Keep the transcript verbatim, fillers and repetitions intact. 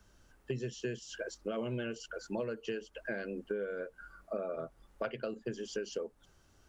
physicists, astronomers, cosmologists, and uh, uh, particle physicists. So